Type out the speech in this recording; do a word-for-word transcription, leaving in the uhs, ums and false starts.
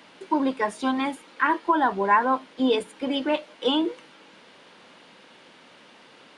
publicaciones ha colaborado y escribe en